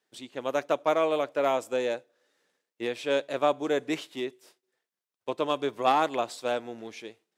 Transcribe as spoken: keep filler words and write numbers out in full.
hříchem. A tak ta paralela, která zde je, je, že Eva bude dychtit potom, aby vládla svému muži.